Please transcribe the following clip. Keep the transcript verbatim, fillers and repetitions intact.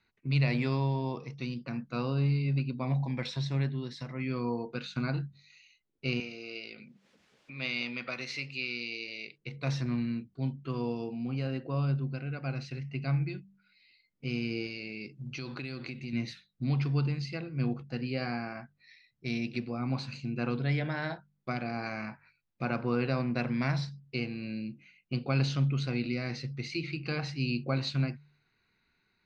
Mira, yo estoy encantado de, de que podamos conversar sobre tu desarrollo personal. Eh, me, me parece que estás en un punto muy adecuado de tu carrera para hacer este cambio. Eh, yo creo que tienes mucho potencial. Me gustaría eh, que podamos agendar otra llamada para, para poder ahondar más en, en cuáles son tus habilidades específicas y cuáles son